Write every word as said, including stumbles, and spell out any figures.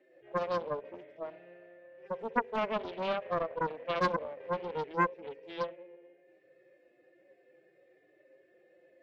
juego bautista, porque ese juego venía para predicar el Evangelio de Dios y decía